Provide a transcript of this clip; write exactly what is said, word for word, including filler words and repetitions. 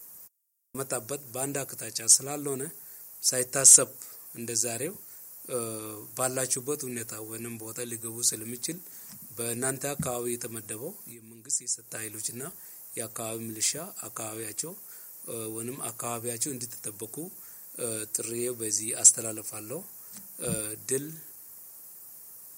መጣበት ባንዳ አቅጣጫ ስላልሆነ ሳይታሰብ እንደዛሬው ባላችሁበት ሁኔታ ወንም ቦታ ሊገቡ ስለሚችል በእናንተ አካባቢ የተመደበው የመንግስት የጸጥታ ኃይሎችና የአካባቢ ሚሊሻ አካባቢያቸው ወንም አካባቢያቸው እንድትጠበቁ ጥሪዬ በዚህ አስተላልፋለሁ። ድል